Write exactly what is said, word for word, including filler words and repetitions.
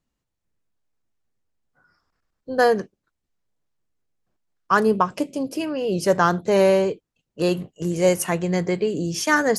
근데 아니 마케팅 팀이 이제 나한테 얘- 이제 자기네들이 이 시안을